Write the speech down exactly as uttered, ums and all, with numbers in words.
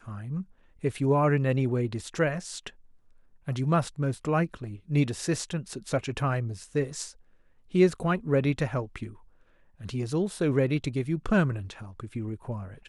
time, if you are in any way distressed, and you must most likely need assistance at such a time as this, he is quite ready to help you, and he is also ready to give you permanent help if you require it.